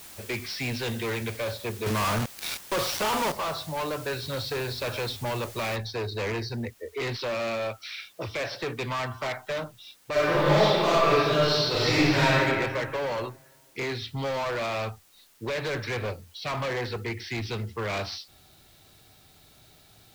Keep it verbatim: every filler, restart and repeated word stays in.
peak season during the festive demand. For some of our smaller businesses, such as small appliances, there is, an, is a, a festive demand factor. But for most of our business, the seasonality, if at all, is more uh, weather-driven. Summer is a big season for us.